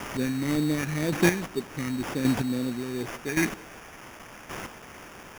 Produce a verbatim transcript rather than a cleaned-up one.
Then mind that has things, but condescend to none of let us state.